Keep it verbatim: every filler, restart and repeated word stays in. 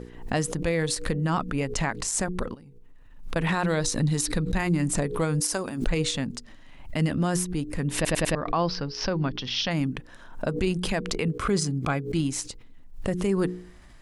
as the bears could not be attacked separately. But Hatteras and his companions had grown so impatient, and it must be confessed they were also so much ashamed of being kept in prison by beasts, that they would